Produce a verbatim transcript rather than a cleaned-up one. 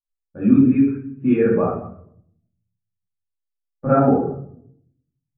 Людвиг Фейербах. Пролог.